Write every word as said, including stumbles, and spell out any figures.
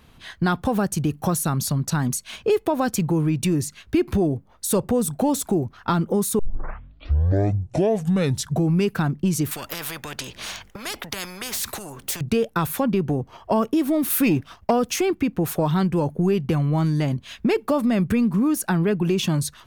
Na poverty dey cause am sometimes. If poverty go reduce, people suppose go school and also government go make am easy for everybody. Make dem make school to dey affordable or even free, or train people for handwork wey dem wan learn. Make government bring rules and regulations